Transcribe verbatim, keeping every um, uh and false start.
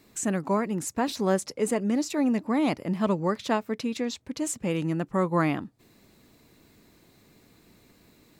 Center gardening specialist is administering the grant and held a workshop for teachers participating in the program.